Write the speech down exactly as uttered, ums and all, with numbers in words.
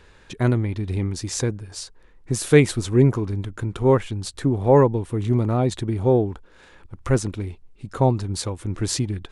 animated him as he said this. His face was wrinkled into contortions too horrible for human eyes to behold, but presently he calmed himself and proceeded.